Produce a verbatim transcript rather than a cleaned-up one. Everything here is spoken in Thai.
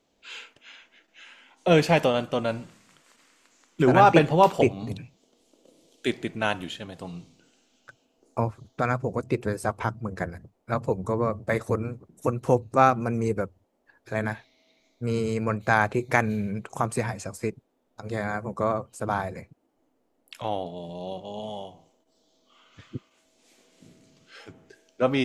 เออใช่ตอนนั้นตอนนั้นหรือว่าเป็นตอนนั้นติดเพราะว่าผมติดติดติดติดนานอยู่ใช่ไหมตรงเอาตอนนั้นผมก็ติดไปสักพักเหมือนกันนะแล้วผมก็แบบไปค้นค้นพบว่ามันมีแบบอะไรนะมีมนตราที่กันความเสียหายศักดิ์สิทธิ์หลังจากนั้นผมก็สบายเลยอ๋อแล้วมี